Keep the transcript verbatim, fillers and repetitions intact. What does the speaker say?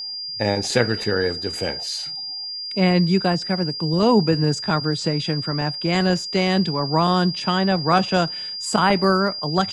and Secretary of Defense. And you guys cover the globe in this conversation, from Afghanistan to Iran, China, Russia, cyber, election.